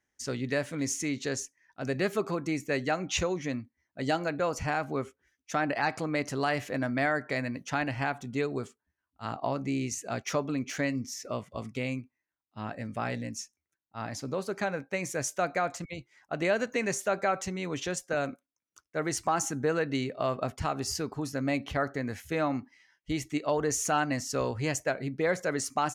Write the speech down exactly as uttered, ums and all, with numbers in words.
So you definitely see just uh, the difficulties that young children, uh, young adults have with trying to acclimate to life in America, and then trying to have to deal with uh, all these uh, troubling trends of, of gang uh, and violence. Uh, and so those are kind of things that stuck out to me. Uh, the other thing that stuck out to me was just the the responsibility of, of Tavisuk, who's the main character in the film. He's the oldest son, and so he has that he bears that responsibility